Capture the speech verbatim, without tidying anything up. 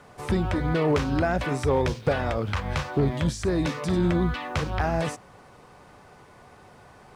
Think you know what life is all about. Well, you say you do, and I